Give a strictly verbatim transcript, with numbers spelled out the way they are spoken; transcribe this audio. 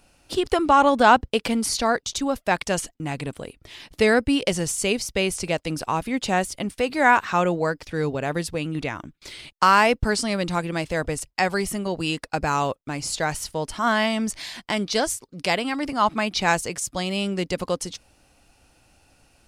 keep them bottled up, it can start to affect us negatively. Therapy is a safe space to get things off your chest and figure out how to work through whatever's weighing you down. I personally have been talking to my therapist every single week about my stressful times and just getting everything off my chest, explaining the difficult situations